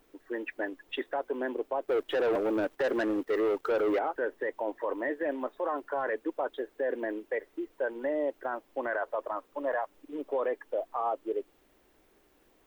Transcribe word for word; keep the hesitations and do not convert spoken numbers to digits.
infringement și statul membru poate cere un termen în interiorul căruia să se conformeze în măsura în care după acest termen persistă netranspunerea sau transpunerea incorectă a directivei